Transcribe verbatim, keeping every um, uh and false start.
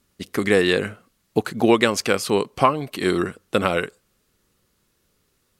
och grejer och går ganska så punk ur den här